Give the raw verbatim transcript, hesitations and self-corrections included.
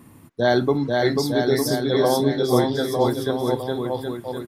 The album the album begins with a long version of